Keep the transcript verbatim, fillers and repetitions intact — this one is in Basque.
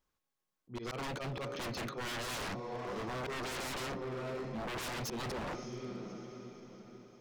Bigarren kantuak kritikoagoa da, egungo egoerari buruz hitz egiten du.